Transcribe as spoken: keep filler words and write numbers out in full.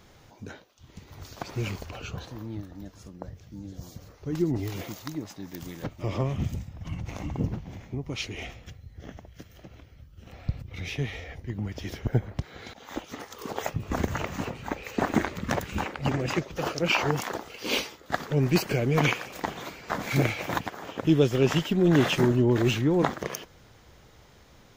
Да. Снежок пошел. Пошли ниже, нет создать. Ниже. Пойдем ниже. Тут видел, следы были? Ага. Ну пошли. Прощай, пигматит. Димасику-то хорошо. Он без камеры. И возразить ему нечего, у него ружье.